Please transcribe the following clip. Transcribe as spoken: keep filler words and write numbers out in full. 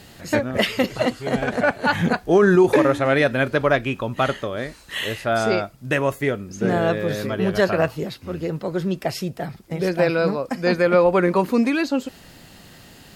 No, un lujo, Rosa María, tenerte por aquí. Comparto ¿eh? esa sí. devoción de Nada, pues, María Muchas Casado. Gracias, porque un poco es mi casita. Esta, desde luego, ¿no? desde luego. Bueno, inconfundibles son sus...